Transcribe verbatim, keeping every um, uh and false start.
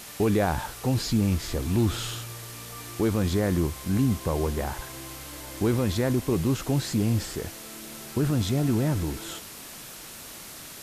Olhar, consciência, luz. O Evangelho limpa o olhar. O Evangelho produz consciência. O Evangelho é luz.